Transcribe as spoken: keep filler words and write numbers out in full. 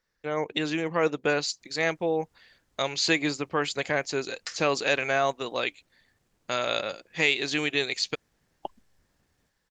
You know, is even probably the best example. Um, Sig is the person that kind of says tells Ed and Al that like, uh, hey, Izumi didn't expect